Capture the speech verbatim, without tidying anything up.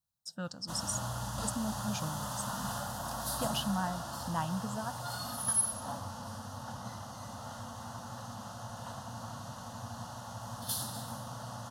wird. Also es ist, es ist eine Mischung, würde ich sagen. Habt ihr auch schon mal Nein gesagt?